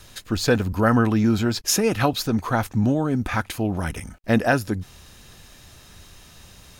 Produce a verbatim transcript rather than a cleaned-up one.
percent of Grammarly users say it helps them craft more impactful writing. And as the